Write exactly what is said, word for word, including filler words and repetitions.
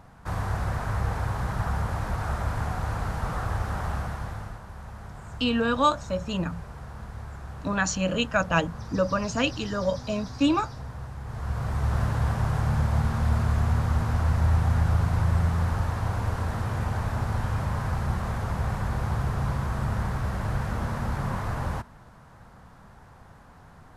Y luego cecina, una sierrica tal, lo pones ahí y luego encima